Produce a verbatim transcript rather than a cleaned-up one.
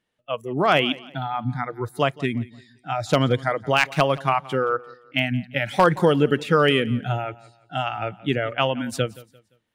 of the right, um, kind of reflecting uh, some of the kind of black helicopter and, and hardcore libertarian, uh, uh, you know, elements of